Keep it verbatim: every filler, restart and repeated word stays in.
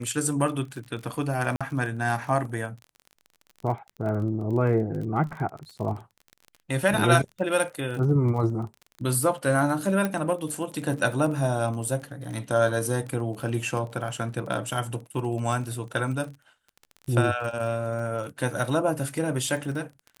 مش لازم برضو ت- ت- تاخدها على محمل انها حرب يعني. صح فعلا والله، معاك حق الصراحة. هي فعلا على لازم خلي بالك آه، لازم موازنة. بالظبط. يعني انا خلي بالك انا برضو طفولتي كانت اغلبها مذاكره، يعني انت لا ذاكر وخليك شاطر عشان تبقى مش عارف دكتور ومهندس والكلام ده. مم. فكانت اغلبها تفكيرها بالشكل ده.